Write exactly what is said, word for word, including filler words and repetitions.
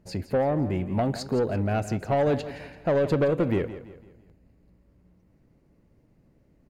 Forum, the Munk School, and Massey College. Hello to both of you.